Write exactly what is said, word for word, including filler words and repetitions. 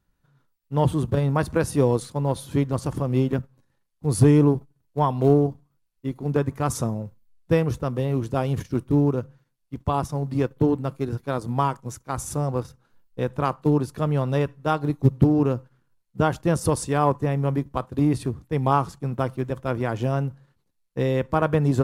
nossos bens mais preciosos, com nossos filhos, nossa família, com zelo, com amor e com dedicação. Temos também os da infraestrutura, que passam o dia todo naquelas aquelas máquinas, caçambas, é, tratores, caminhonetes, da agricultura, da assistência social. Tem aí meu amigo Patrício, tem Marcos, que não está aqui, deve estar viajando. É, parabenizo